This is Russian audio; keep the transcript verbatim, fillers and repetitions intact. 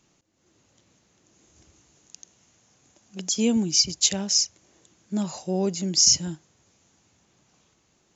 где мы сейчас находимся